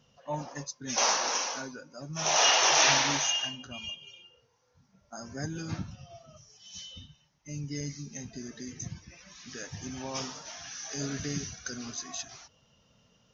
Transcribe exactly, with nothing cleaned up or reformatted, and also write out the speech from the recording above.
on its brain as a learner of English and grammar. I value engaging activities that involve everyday conversation.